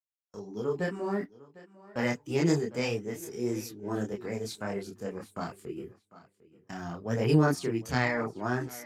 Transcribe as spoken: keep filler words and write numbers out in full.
a little bit more. But at the end of the day, this is one of the greatest fighters that's ever fought for you. Uh, whether he wants to retire once